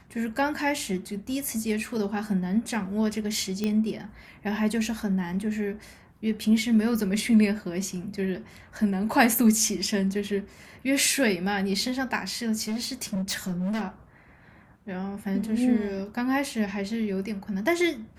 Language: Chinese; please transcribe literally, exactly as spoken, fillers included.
就是刚开始就第一次接触的话，很难掌握这个时间点，然后还就是很难，就是因为平时没有怎么训练核心，就是很难快速起身，就是因为水嘛，你身上打湿了其实是挺沉的。然后反正就是刚开始还是有点困难，但是